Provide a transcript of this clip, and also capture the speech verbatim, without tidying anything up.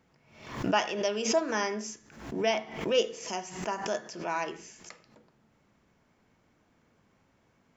But in the recent months, rates have started to rise.